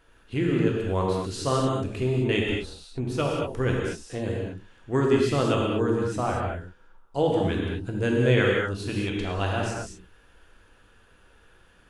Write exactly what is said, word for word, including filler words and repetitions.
Here lived once the son of the king of Naples, himself a prince, and worthy son of a worthy sire, alderman and then mayor of the city of Tallahassee.